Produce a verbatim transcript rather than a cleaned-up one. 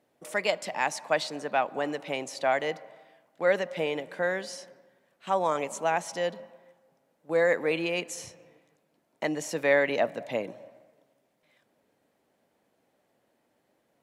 Forget to ask questions about when the pain started, where the pain occurs, how long it's lasted, where it radiates, and the severity of the pain.